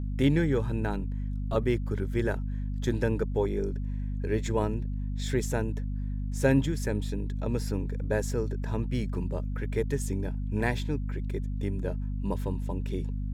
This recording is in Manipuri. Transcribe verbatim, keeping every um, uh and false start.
ꯇꯤꯅꯨ ꯌꯣꯍꯥꯟꯅꯥꯟ, ꯑꯕꯦ ꯀꯨꯔꯨꯚꯤꯂꯥ, ꯆꯨꯡꯗꯪꯒꯄꯣꯌꯤꯜ, ꯔꯤꯖꯋꯥꯟ, ꯁ꯭ꯔꯤꯁꯟꯊ, ꯁꯟꯖꯨ ꯁꯦꯝꯁꯟ ꯑꯃꯁꯨꯡ ꯕꯦꯁꯤꯜ ꯊꯥꯝꯄꯤꯒꯨꯝꯕ ꯀ꯭ꯔꯤꯀꯦꯇꯔꯁꯤꯡꯅ ꯅꯦꯁꯅꯦꯜ ꯀ꯭ꯔꯤꯀꯦꯠ ꯇꯤꯝꯗ ꯃꯐꯝ ꯐꯪꯈꯤ꯫